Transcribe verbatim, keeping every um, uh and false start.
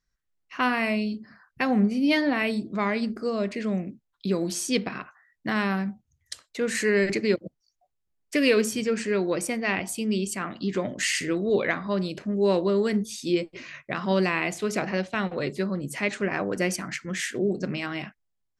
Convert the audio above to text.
嗨，哎，我们今天来一玩儿一个这种游戏吧。那就是这个游这个游戏就是我现在心里想一种食物，然后你通过问问题，然后来缩小它的范围，最后你猜出来我在想什么食物，怎么样呀？